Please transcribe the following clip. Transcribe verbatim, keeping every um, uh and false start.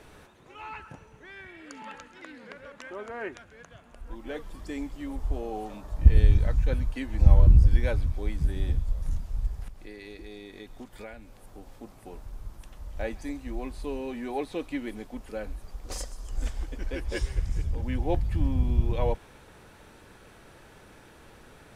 Okay. We would like to thank you for uh, actually giving our Mzilikazi boys a, a, a, a good run for football. I think you also you also given a good run. We hope to our